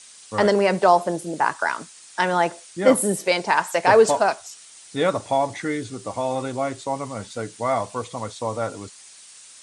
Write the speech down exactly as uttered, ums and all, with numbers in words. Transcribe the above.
Right. And then we have dolphins in the background. I'm like, yeah. this is fantastic. The I was pa- hooked. Yeah, the palm trees with the holiday lights on them. I say, wow, first time I saw that, it was